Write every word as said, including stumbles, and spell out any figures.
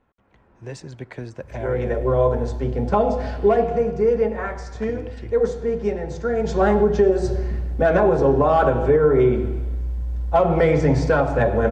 This is because the area that we're all going to speak in tongues, like they did in Acts two. They were speaking in strange languages. Man, that was a lot of very amazing stuff that went